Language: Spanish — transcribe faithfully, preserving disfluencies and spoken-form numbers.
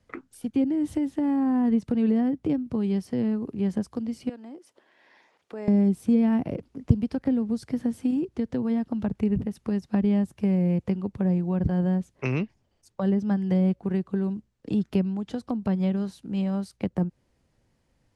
Si tienes esa disponibilidad de tiempo y, ese, y esas condiciones, pues sí, a- eh, te invito a que lo busques así. Yo te voy a compartir después varias que tengo por ahí guardadas, Ujú. las cuales mandé currículum y que muchos compañeros míos que también